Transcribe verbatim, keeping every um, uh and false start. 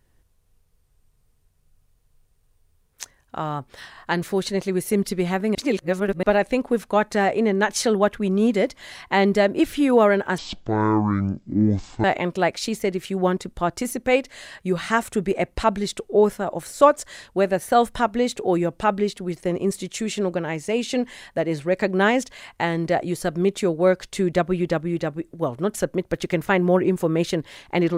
Uh, unfortunately, we seem to be having a but I think we've got, uh, in a nutshell, what we needed. And um, if you are an aspiring author, and like she said, if you want to participate, you have to be a published author of sorts, whether self-published or you're published with an institution, organization that is recognized, and uh, you submit your work to w w w. Well, not submit, but you can find more information, and it'll